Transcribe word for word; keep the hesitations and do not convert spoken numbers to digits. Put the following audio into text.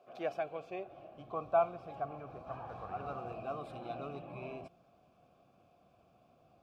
aquí a San José y contarles el camino que estamos recorriendo. Álvaro Delgado señaló de que